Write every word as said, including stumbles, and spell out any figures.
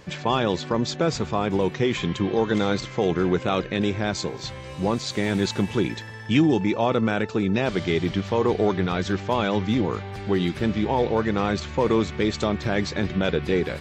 files from specified location to organized folder without any hassles. Once scan is complete, you will be automatically navigated to Photo Organizer File Viewer, where you can view all organized photos based on tags and metadata.